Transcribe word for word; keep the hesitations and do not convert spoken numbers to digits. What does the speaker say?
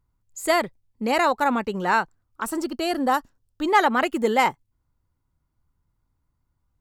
Sir, நேரா உக்கார மாட்டீங்களா? அசைஞ்சுகிட்டே இருந்தா பின்னால மறைக்குதுல்ல.